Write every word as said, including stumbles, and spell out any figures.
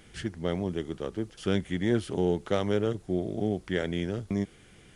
Și mai mult decât atât, să închiriez o cameră cu o pianină